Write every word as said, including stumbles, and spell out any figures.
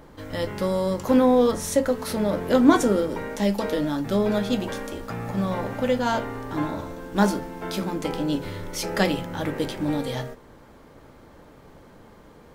えー、とこのせっかくそのまず太鼓というのは胴の響きっていうか、このこれがあのまず基本的にしっかりあるべきものであって。